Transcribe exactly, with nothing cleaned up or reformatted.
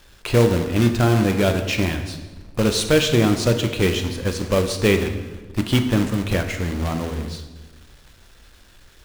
Kill them anytime they got a chance, but especially on such occasions as above stated, to keep them from capturing runaways.